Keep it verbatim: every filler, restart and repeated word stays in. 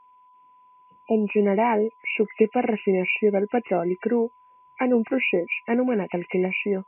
En general, s'obté per refinació del petroli cru en un procés anomenat alquilació.